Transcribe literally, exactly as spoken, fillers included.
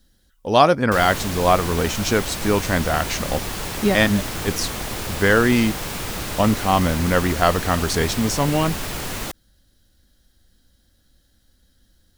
A lot of interactions, a lot of relationships feel transactional. Yeah. And it's very uncommon whenever you have a conversation with someone